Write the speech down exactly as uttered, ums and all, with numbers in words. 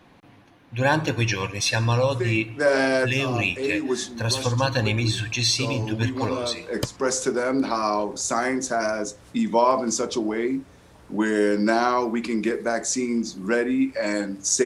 Durante quei giorni si ammalò di pleurite, trasformata nei mesi successivi in tubercolosi. Where now we can get vaccines ready and safe.